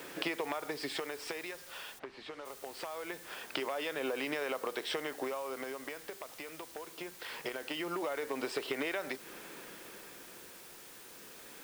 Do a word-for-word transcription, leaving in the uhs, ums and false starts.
que tomar decisiones serias, decisiones responsables que vayan en la línea de la protección y el cuidado del medio ambiente, partiendo porque en aquellos lugares donde se generan